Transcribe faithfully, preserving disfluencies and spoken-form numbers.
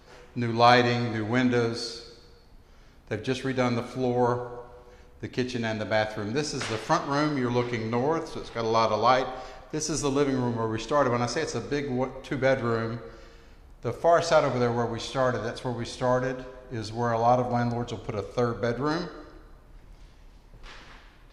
New lighting, new windows. They've just redone the floor, the kitchen and the bathroom. This is the front room. You're looking north, so it's got a lot of light. This is the living room where we started. When I say it's a big two bedroom, the far side over there where we started, that's where we started, is where a lot of landlords will put a third bedroom.